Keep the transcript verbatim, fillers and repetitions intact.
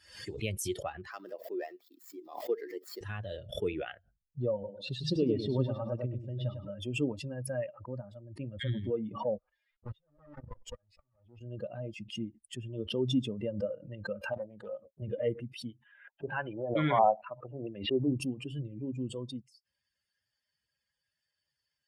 酒店集团他们的会员体系吗？或者是其他的会员？有，其实这个也是我想要再跟你分享的，就是我现在在 Agoda 上面订了这么多以后，我现在慢慢的转向了，就是那个 I H G， 就是那个洲际酒店的那个它的那个那个 A P P， 就它里面的话，嗯、它不是你每次入住，就是你入住洲际。